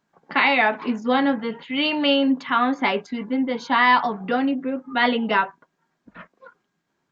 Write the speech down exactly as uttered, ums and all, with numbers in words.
Kirrieoch is one of the three main town sites within the Shire of Donnybrook-Ballingap.